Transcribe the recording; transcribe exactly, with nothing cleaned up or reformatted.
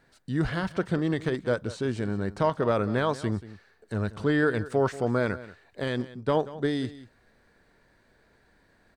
You have to communicate that decision, and they talk about announcing in a clear and forceful manner. And don't be